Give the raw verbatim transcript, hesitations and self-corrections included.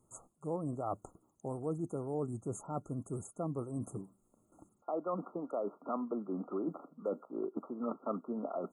going up, or was it a role you just happened to stumble into? I don't think I stumbled into it, but uh, it is not something I